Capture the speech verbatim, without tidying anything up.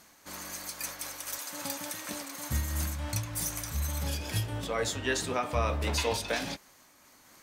So I suggest to have a big saucepan.